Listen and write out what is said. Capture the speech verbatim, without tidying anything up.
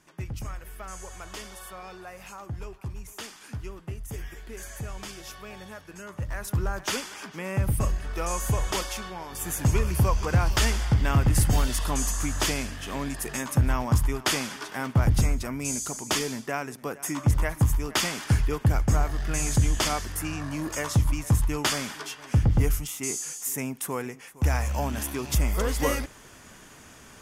They trying to find what my limits are, like how low can he sink? Yo, they take the piss, tell me it's rain and have the nerve to ask will I drink? Man, fuck you dog, fuck what you want, since it really fuck what I think. Now this one has come to pre-change, only to enter now I still change. And by change I mean a couple billion dollars, but to these cats it still change. They'll cop private planes, new property, new S U Vs and still range. Different shit, same toilet, guy on I still change. First